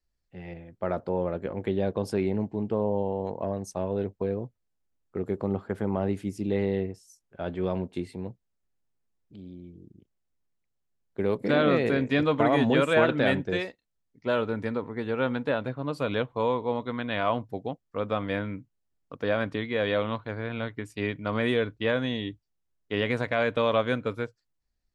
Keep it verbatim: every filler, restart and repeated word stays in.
eh, para todo, ¿verdad? Que aunque ya conseguí en un punto avanzado del juego, creo que con los jefes más difíciles ayuda muchísimo. Y creo Claro, te que entiendo estaba porque muy yo fuerte antes. realmente, claro, te entiendo porque yo realmente antes cuando salió el juego como que me negaba un poco, pero también no te voy a mentir que había unos jefes en los que sí no me divertían y quería que se acabe todo rápido, entonces